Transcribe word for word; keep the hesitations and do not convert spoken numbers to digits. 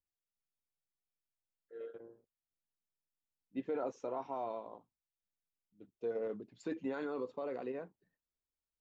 آه، دي فرقة الصراحة بت... بتبسطني يعني وأنا بتفرج عليها.